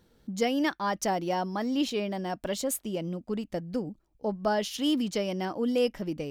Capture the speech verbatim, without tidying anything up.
ಜೈನ ಆಚಾರ್ಯ ಮಲ್ಲಿಷೇಣನ ಪ್ರಶಸ್ತಿಯನ್ನು ಕುರಿತದ್ದು ಒಬ್ಬ ಶ್ರೀವಿಜಯನ ಉಲ್ಲೇಖವಿದೆ.